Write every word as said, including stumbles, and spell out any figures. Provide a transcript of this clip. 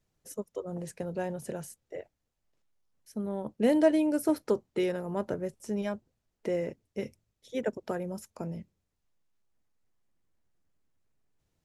ソフトなんですけど、ライノセラスって。そのレンダリングソフトっていうのがまた別にあって、え、聞いたことありますかね？